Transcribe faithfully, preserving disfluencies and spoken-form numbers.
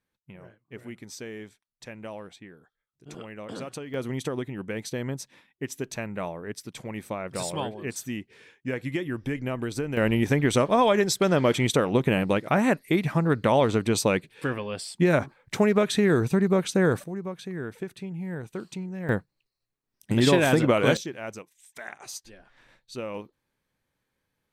You know, right, if right. we can save ten dollars here, the twenty dollars. I'll tell you guys, when you start looking at your bank statements, it's the ten dollars, it's the twenty-five dollars. It's, it's the, like you get your big numbers in there and then you think to yourself, oh, I didn't spend that much. And you start looking at it like, I had eight hundred dollars of just like frivolous. Yeah. twenty bucks here, thirty bucks there, forty bucks here, fifteen here, thirteen there. And that you don't think about it. That shit adds up fast. Yeah. So